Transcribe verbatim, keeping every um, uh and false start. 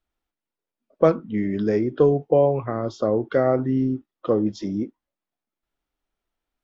不如你都幫下手加呢句子